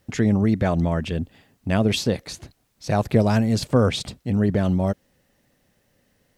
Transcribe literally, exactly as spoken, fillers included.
country in rebound margin. Now they're sixth. South Carolina is first in rebound margin.